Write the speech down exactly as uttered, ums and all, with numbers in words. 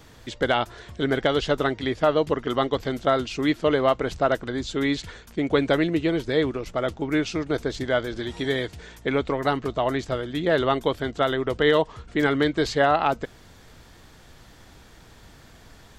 Espera, el mercado se ha tranquilizado porque el Banco Central suizo le va a prestar a Credit Suisse cincuenta mil millones de euros para cubrir sus necesidades de liquidez. El otro gran protagonista del día, el Banco Central Europeo, finalmente se ha